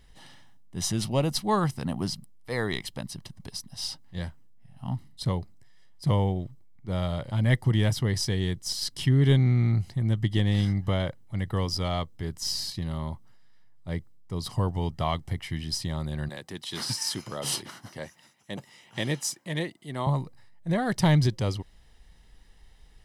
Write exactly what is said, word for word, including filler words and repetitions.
this is what it's worth, and it was very expensive to the business. Yeah. You know? So, so the on equity, that's why I say it's cute in in the beginning, but when it grows up, it's, you know, like those horrible dog pictures you see on the internet. It's just super ugly. Okay, and and it's and it you know, and there are times it does work.